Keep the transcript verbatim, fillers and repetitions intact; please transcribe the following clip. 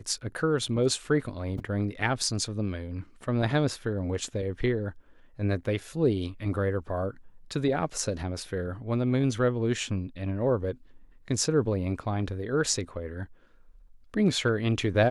occurs most frequently during the absence of the moon from the hemisphere in which they appear, and that they flee, in greater part, to the opposite hemisphere when the moon's revolution in an orbit considerably inclined to the Earth's equator brings her into that